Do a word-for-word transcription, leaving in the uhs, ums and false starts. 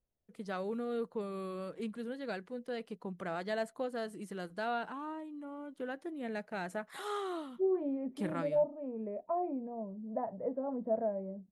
Que ya uno, co- incluso uno llegaba al punto de que compraba ya las cosas y se las daba. Ay, no, yo la tenía en la casa. ¡Ah! Uy, sí, ¡Qué eso era rabia! horrible. Ay, no, da, eso da mucha rabia.